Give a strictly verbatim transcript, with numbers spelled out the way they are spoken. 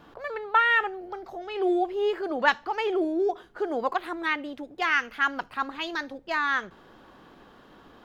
ก็มันเป็นบ้ามันมันคงไม่รู้พี่คือหนูแบบก็ไม่รู้คือหนูแบบก็ทำงานดีทุกอย่างทำแบบทำให้มันทุกอย่าง